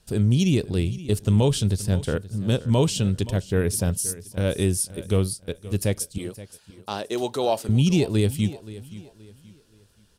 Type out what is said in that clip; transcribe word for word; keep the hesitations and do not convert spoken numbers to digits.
immediately if the motion detector motion detector is sensed uh, is it goes it detects you. Uh, it will go off immediately if you